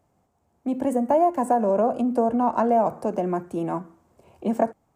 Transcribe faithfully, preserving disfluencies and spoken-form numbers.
Mi presentai a casa loro intorno alle otto del mattino. Il fratello